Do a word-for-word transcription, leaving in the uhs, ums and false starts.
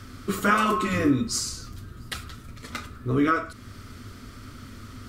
Falcons. Then we got